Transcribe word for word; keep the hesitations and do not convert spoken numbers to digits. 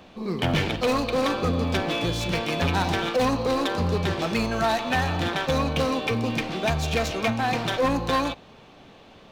Ooh, ooh, ooh, ooh, just making out. Ooh, ooh, ooh, I mean right now. Ooh, ooh, ooh, that's just right. Ooh, ooh.